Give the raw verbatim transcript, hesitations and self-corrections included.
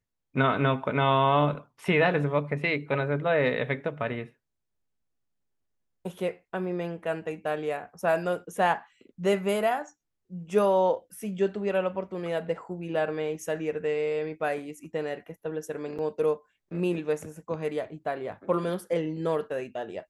No, no, no. Sí, dale, supongo que sí. ¿Conoces lo de Efecto París? Es que a mí me encanta Italia. O sea, no, o sea, de veras, yo, si yo tuviera la oportunidad de jubilarme y salir de mi país y tener que establecerme en otro, mil veces escogería Italia, por lo menos el norte de Italia.